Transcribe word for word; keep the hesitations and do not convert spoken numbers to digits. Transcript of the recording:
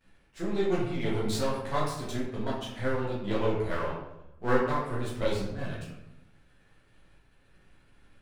Truly would he of himself constitute the much heralded yellow peril, were it not for his present management.